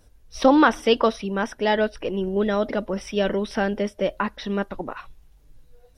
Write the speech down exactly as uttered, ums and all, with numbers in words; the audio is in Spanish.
Son más secos y más claros que ninguna otra poesía rusa antes de Akhmatova.